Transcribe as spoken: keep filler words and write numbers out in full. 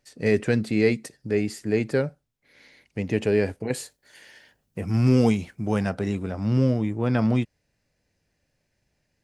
eh, twenty-eight Days Later, veintiocho días después. Es muy buena película, muy buena, muy